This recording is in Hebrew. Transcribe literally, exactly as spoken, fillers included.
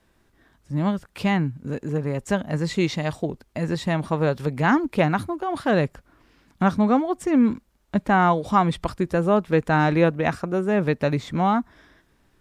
אז אני אומרת, כן, זה, זה לייצר איזושהי שייכות, איזשהם חוויות, וגם, כי אנחנו גם חלק. אנחנו גם רוצים את הארוחה המשפחתית הזאת, ואת העליות ביחד הזה, ואת הלשמוע.